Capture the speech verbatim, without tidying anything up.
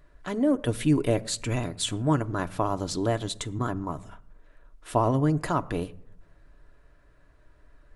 I note a few extracts from one of my father's letters to my mother. Following copy.